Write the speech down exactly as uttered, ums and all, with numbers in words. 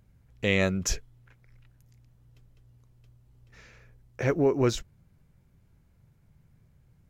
and it was